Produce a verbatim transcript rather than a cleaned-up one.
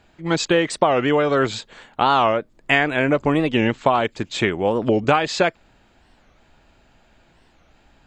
mistakes by the Oilers uh, and ended up winning the game five to two. Well, we'll dissect